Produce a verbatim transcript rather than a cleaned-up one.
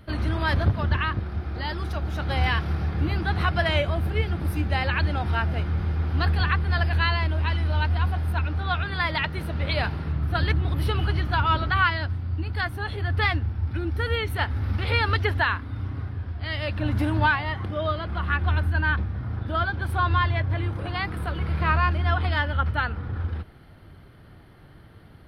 الجنوب dadkoo dhaca laaluusha ku shaqeeya nin dad xabalay oo firiin ku sii daay lacag inoo qaatay marka lacagtana laga qaadayna waxa la yiraahdaa afar saac cuntada cuni la lacagtiisa bixiya saldhig muqdisho ma ka jirta oo la dhahayo ninka soo xirateen cuntadiisa bixiya ma jirta ee kala jirin waaya dawladda waxa ka codsanaa dawladda Soomaaliya taliyo ku xigeenka saldhigga kaaraan inay wax iga qabtaan